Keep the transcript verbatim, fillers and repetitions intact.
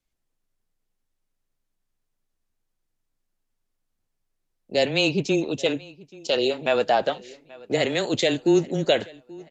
घर में एक ही चीज उछल, चलिए मैं बताता हूँ। घर में उछल कूद तुम कर